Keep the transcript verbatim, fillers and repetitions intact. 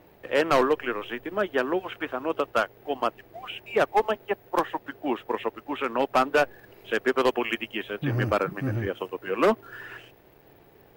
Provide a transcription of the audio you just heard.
ένα ολόκληρο ζήτημα για λόγους πιθανότατα κομματικούς ή ακόμα και προσωπικούς. Προσωπικούς εννοώ πάντα σε επίπεδο πολιτικής, έτσι, mm-hmm. μην παρερμηνευτεί mm-hmm. αυτό το οποίο λέω.